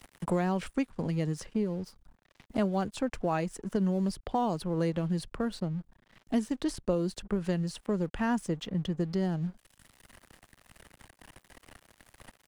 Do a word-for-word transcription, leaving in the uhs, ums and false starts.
growled frequently at his heels, and once or twice its enormous paws were laid on his person, as if disposed to prevent his further passage into the den.